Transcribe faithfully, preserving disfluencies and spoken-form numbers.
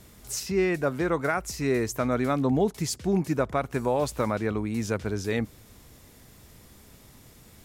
Grazie, davvero grazie, stanno arrivando molti spunti da parte vostra, Maria Luisa per esempio.